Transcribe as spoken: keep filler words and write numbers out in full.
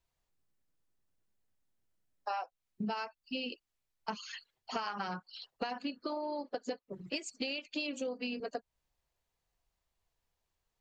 बा, बाकी अह, हाँ, हाँ। बाकी तो मतलब इस डेट की जो भी मतलब